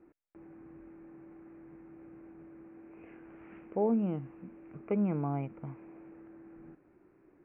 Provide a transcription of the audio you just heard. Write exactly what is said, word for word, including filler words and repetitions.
пони понимайка